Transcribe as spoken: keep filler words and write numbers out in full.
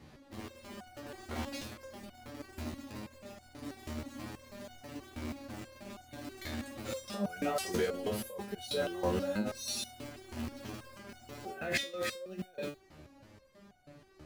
Oh, we're not gonna be able to focus in on this. It actually looks really good.